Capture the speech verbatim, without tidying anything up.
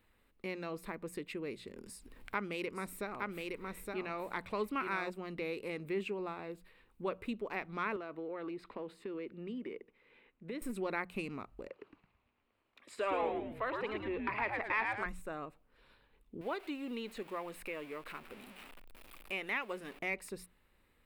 in those type of situations. I made it myself. I made it myself. You know, I closed my you eyes know? one day and visualized what people at my level, or at least close to it, needed. This is what I came up with. So, so first thing I did, I had to ask myself, what do you need to grow and scale your company? And that was an exercise.